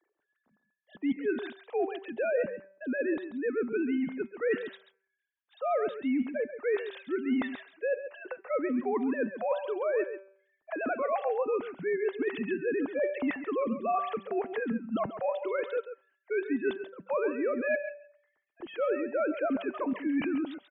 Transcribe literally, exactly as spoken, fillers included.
Because for today, let us never believe the press. I received a press release that the Kruggan Gordon had passed away, and I got all those previous messages that in fact he is still on life support and not passed away, so firstly just apology on that. And sure you don't come to conclusions